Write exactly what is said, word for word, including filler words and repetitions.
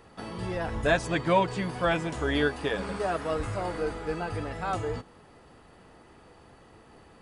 Yeah. That's the go-to present for your kid. Yeah, but it's all that they're not gonna have it.